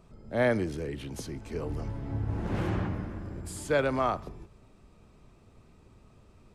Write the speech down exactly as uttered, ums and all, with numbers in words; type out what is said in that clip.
And his agency killed him. It set him up.